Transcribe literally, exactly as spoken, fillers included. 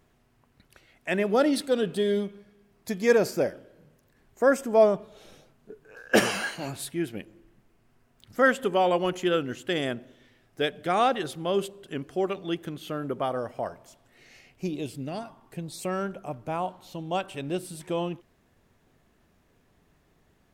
and then what he's going to do to get us there. First of all, excuse me. First of all, I want you to understand that God is most importantly concerned about our hearts. He is not concerned about so much, and this is going